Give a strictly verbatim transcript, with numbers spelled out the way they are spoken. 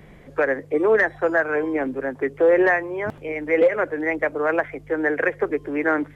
En una sola reunión durante todo el año, en realidad no tendrían que aprobar la gestión del resto que estuvieron